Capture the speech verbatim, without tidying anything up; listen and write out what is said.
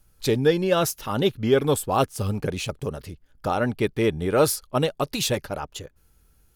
ચેન્નઈની આ સ્થાનિક બીયરનો સ્વાદ સહન કરી શકતો નથી કારણ કે તે નીરસ અને અતિશય ખરાબ છે.